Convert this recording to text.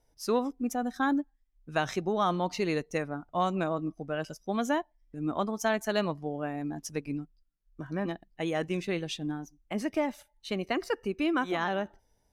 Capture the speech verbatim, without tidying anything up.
עיצוב מצד אחד, והחיבור העמוק שלי לטבע, מאוד מאוד מחוברת לתחום הזה, ומאוד רוצה לצלם עבור uh, מעצבי גינות. מהמם. היעדים שלי לשנה הזו. איזה כיף. שניתן קצת טיפים, מה את אומרת?